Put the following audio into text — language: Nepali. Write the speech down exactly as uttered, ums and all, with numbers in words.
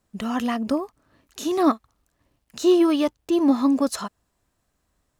डरलाग्दो? किन? के यो यति महँगो छ?